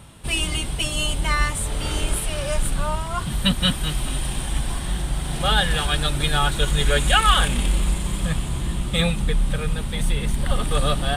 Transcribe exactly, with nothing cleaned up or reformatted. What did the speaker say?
Pilipinas, P C S O. Mahal lang ang ginastos nila dyan. Yung Petron na P C S O.